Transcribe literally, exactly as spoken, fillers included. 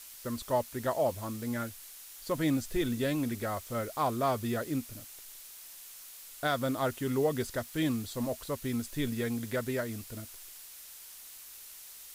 vetenskapliga avhandlingar som finns tillgängliga för alla via internet. Även arkeologiska fynd som också finns tillgängliga via internet.